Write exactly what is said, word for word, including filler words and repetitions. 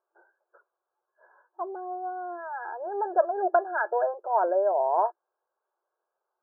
ทำไมอ่ะ นี่มันจะไม่รู้ปัญหาตัวเองก่อนเลยเหรอ?